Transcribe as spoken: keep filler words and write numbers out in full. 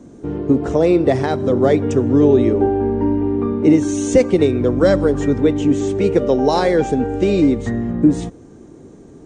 who claim to have the right to rule you. It is sickening the reverence with which you speak of the liars and thieves whose